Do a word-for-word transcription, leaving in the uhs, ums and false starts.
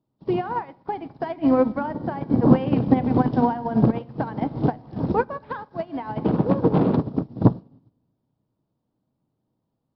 We are. It's quite exciting. We're broadside to the waves, and every once in a while one breaks on us, but we're about halfway now, I think.